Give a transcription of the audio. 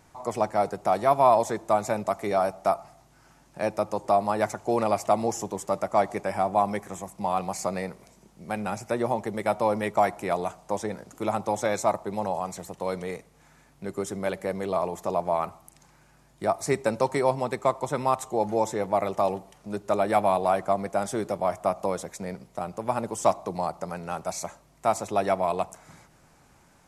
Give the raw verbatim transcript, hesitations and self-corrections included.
kakkosella käytetään Javaa osittain sen takia, että, että tota, mä en jaksa kuunnella sitä mussutusta, että kaikki tehdään vaan Microsoft-maailmassa, niin mennään sitten johonkin, mikä toimii kaikkialla. Tosin kyllähän tuo C-Sharp mono-ansiosta toimii nykyisin melkein millä alustalla vaan. Ja sitten toki Ohmointi kakkosen matsku on vuosien varrelta ollut nyt tällä Javalla, eikä ole mitään syytä vaihtaa toiseksi, niin tämä nyt on vähän niin kuin sattumaa, että mennään tässä, tässä sillä Javalla.